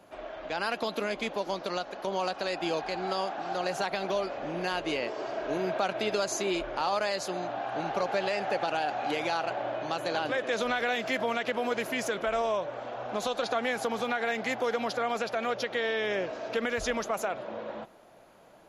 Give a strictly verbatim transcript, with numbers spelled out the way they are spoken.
Ganar contra un equipo contra la, como el Atlético, que no, no le sacan gol nadie. Un partido así ahora es un, un propelente para llegar más adelante. El Atlético es un gran equipo, un equipo muy difícil, pero nosotros también somos un gran equipo y demostramos esta noche que, que merecemos pasar.